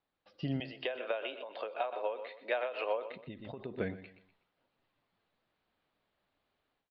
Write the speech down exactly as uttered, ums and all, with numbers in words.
Style musical varie entre hard rock, garage rock et proto-punk.